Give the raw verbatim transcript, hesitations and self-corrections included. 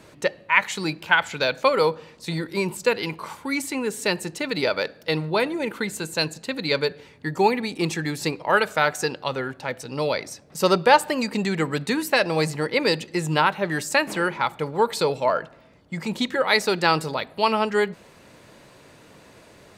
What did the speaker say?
to actually capture that photo. So you're instead increasing the sensitivity of it. And when you increase the sensitivity of it, you're going to be introducing artifacts and other types of noise. So the best thing you can do to reduce that noise in your image is not have your sensor have to work so hard. You can keep your I S O down to like one hundred.